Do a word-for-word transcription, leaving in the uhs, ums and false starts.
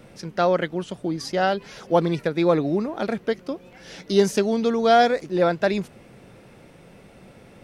presentado recurso judicial o administrativo alguno al respecto. Y en segundo lugar, levantar información